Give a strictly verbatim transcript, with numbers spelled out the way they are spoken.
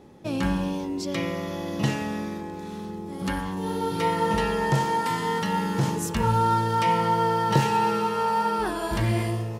Angel.